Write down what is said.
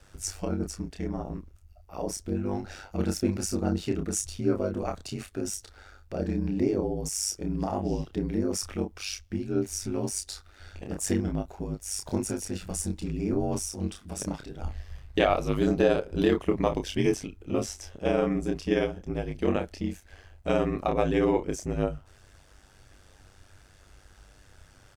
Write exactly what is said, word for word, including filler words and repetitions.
Folge zum Thema Ausbildung, aber deswegen bist du gar nicht hier. Du bist hier, weil du aktiv bist bei den Leos in Marburg, dem Leos Club Spiegelslust. Genau. Erzähl mir mal kurz grundsätzlich, was sind die Leos und was macht ihr da? Ja, also wir sind der Leo Club Marburg Spiegelslust, ähm, sind hier in der Region aktiv, ähm, aber Leo ist eine